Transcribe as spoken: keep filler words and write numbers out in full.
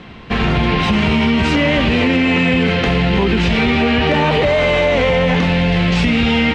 이제는 모두 힘을 다해